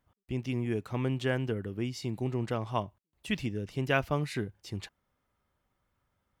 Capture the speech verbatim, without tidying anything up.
并订阅 Common Gender 的微信公众账号，具体的添加方式请查。